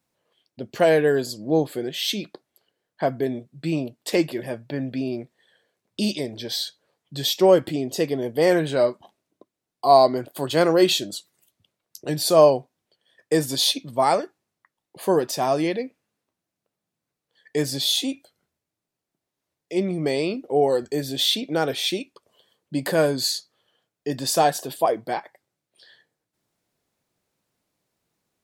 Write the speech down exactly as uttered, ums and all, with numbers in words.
The predators, wolf and the sheep, have been being taken, have been being eaten, just destroyed, being taken advantage of, um, and for generations. And so, is the sheep violent for retaliating? Is the sheep inhumane, or is the sheep not a sheep because it decides to fight back?